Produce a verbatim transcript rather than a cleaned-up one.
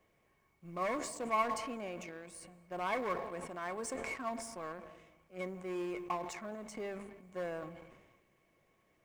Most of our teenagers that I worked with, and I was a counselor in the alternative, the